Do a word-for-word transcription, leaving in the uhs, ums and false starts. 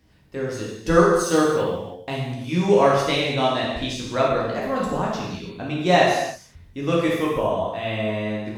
There's a dirt circle, and you are standing on that piece of rubber, and everyone's watching you. I mean, yes, you look at football, and the